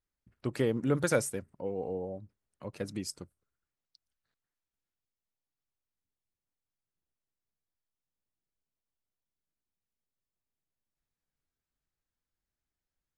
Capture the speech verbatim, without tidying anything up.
¿Tú qué lo empezaste o, o, o qué has visto?